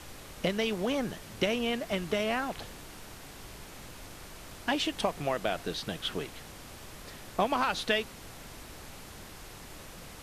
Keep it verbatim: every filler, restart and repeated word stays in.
And they win day in and day out. I should talk more about this next week. Omaha Steak.